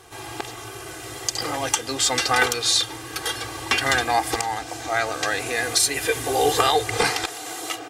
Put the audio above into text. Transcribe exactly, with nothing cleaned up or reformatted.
What I like to do sometimes is turn it off and on like a pilot right here and see if it blows out.